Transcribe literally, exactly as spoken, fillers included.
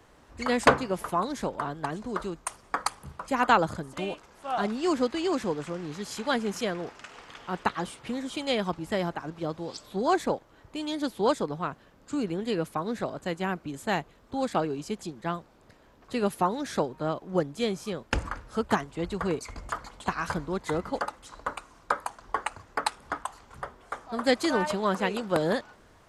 应该说这个防守啊难度就加大了很多啊。你右手对右手的时候，你是习惯性线路啊，打平时训练也好，比赛也好，打的比较多。左手丁宁是左手的话，朱雨玲这个防守再加上比赛多少有一些紧张，这个防守的稳健性和感觉就会打很多折扣。那么在这种情况下，你稳，